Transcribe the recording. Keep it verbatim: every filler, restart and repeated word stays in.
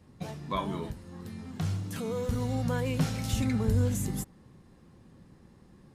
เบาอยู่เธอรู้ไหมฉันเหมือนสิบ